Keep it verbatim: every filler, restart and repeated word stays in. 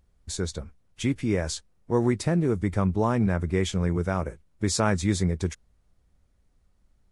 system, G P S, where we tend to have become blind navigationally without it, besides using it to